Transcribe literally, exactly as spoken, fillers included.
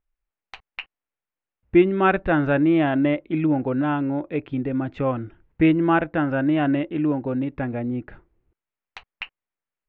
Piny mar Tanzania ne iluongo nang'o e kinde machon? Piny mar Tanzania ne iluongo ni Tanganyika.